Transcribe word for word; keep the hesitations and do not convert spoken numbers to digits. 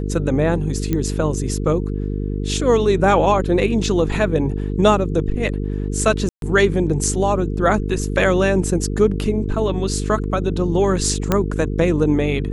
said the man whose tears fell as he spoke. "Surely thou art an angel of heaven, not of the pit, such as have ravened and slaughtered throughout this fair land since good King Pellam was struck by the dolorous stroke that Balin made."